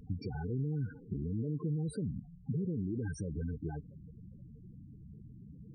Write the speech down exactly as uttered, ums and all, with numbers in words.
जाडोमा लन्डनको मौसम धेरै निराशाजनक लाग्छ।